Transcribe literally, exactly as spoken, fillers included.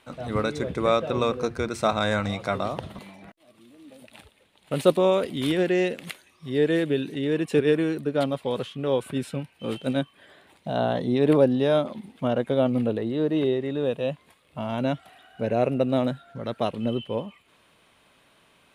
ഇവിടെ ചുറ്റുഭാഗത്തുള്ളവർക്കൊക്കെ ഒരു സഹായമാണ് ഈ കട. ഫ്രണ്ട്സ്, അപ്പോൾ ഈ ഒരു ഈ ഒരു ബിൽ ഈ ഒരു ചെറിയൊരു ഇത് കാണുന്ന ഫോറസ്റ്റിൻ്റെ ഓഫീസും അതുപോലെ തന്നെ ഈ ഒരു വലിയ മരമൊക്കെ കാണുന്നുണ്ടല്ലോ, ഈ ഒരു ഏരിയയിൽ വരെ ആന വരാറുണ്ടെന്നാണ് ഇവിടെ പറഞ്ഞതിപ്പോൾ.